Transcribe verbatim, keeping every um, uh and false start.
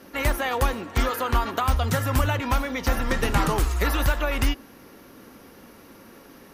Io sono andato, mi c'è simula di mamma mi c'è si mette in a row. E su stato i